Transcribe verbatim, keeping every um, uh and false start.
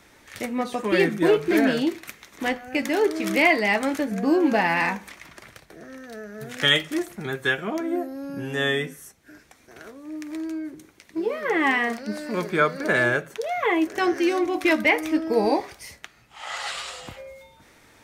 Zeg maar papier boeit me niet. Maar het cadeautje wel, hè, want dat is Boomba. Kijk eens, met de rode neus. Ja. Dat is voor op jouw bed. Ja, heeft tante Jombo op jouw bed gekocht.